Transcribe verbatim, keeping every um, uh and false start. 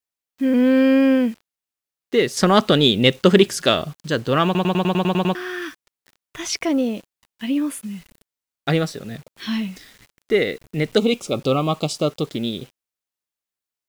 うーん。でその後にネットフリックスがじゃあドラマママママママママ確かにありますね。ありますよね。はい。でネットフリックスがドラマ化した時に